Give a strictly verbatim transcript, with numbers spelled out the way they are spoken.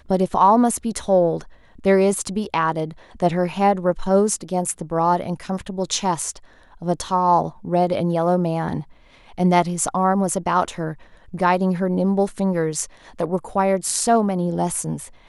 But if all must be told, there is to be added that her head reposed against the broad and comfortable chest of a tall, red and yellow man, and that his arm was about her, guiding her nimble fingers that required so many lessons